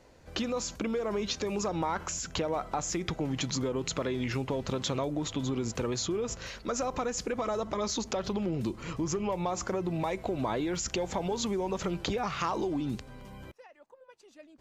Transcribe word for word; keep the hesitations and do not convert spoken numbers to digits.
Aqui nós primeiramente temos a Max, que ela aceita o convite dos garotos para irem junto ao tradicional Gostosuras e Travessuras, mas ela parece preparada para assustar todo mundo, usando uma máscara do Michael Myers, que é o famoso vilão da franquia Halloween. Sério, como uma tigela